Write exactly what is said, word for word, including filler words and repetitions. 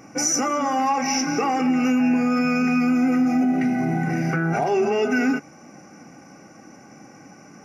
Saçtan mı ağladı?